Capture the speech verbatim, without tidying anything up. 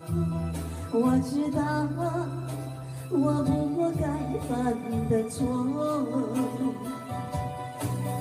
我知道我不该犯的错。